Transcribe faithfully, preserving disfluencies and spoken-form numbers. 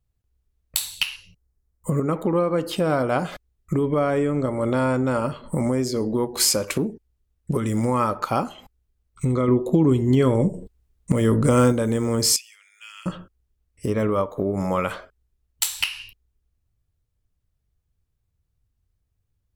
Olunaku lw'abakyala lubaayo nga munaana omwezi ogwokusatu buli mwaka nga lukulu nnyo mu Uganda ne mu nsi yonna era lwa kuwummula.